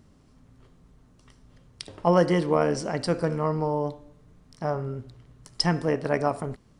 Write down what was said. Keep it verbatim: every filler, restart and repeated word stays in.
All I did was I took a normal um, template that I got from